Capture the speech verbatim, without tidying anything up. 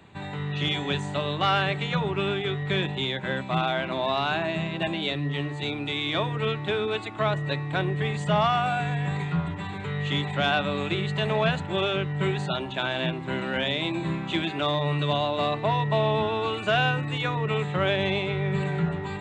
She whistled like a yodel, you could hear her far and wide, and the engine seemed to yodel too as it crossed the countryside. She traveled east and westward through sunshine and through rain. She was known to all the hobos as the yodel train.